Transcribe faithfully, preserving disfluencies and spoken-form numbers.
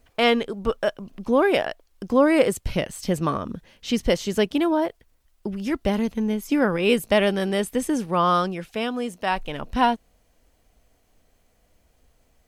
And uh, Gloria, Gloria is pissed, his mom. She's pissed. She's like, you know what? You're better than this. You were raised better than this. This is wrong. Your family's back in El Paso.